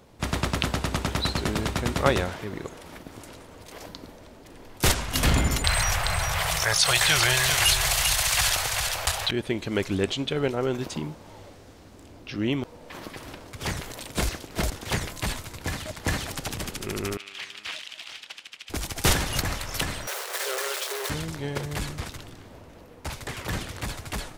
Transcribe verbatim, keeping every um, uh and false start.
Just, uh, can... Ah yeah, here we go. That's what you do, man. Do you think I can make legendary when I'm in the team? Dream. Mm.